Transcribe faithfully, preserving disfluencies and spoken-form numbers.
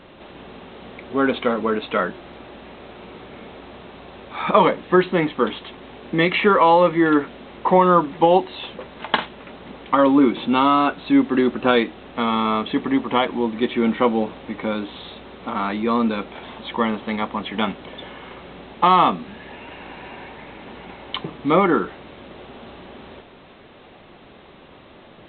Where to start, where to start. Okay, first things first. Make sure all of your corner bolts are loose, not super duper tight. Uh, super duper tight will get you in trouble because uh, you'll end up squaring this thing up once you're done. Um, motor.